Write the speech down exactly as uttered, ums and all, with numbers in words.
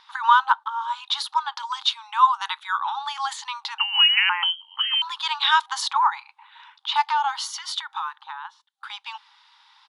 Everyone, I just wanted to let you know that if you're only listening to the... only getting half the story. Check out our sister podcast, Creeping...